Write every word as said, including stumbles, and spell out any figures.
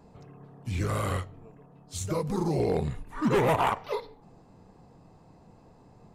Я с добром.